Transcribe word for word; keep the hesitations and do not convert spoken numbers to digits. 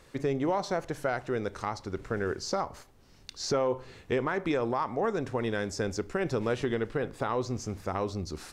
You also have to factor in the cost of the printer itself. So it might be a lot more than twenty-nine cents a print unless you're going to print thousands and thousands of